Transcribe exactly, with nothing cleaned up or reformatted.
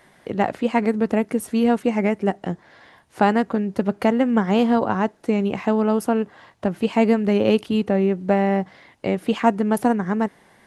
لا في حاجات بتركز فيها وفي حاجات لا. فانا كنت بتكلم معاها وقعدت يعني احاول اوصل، طب في حاجة مضايقاكي؟ طيب آه، آه، في حد مثلا عمل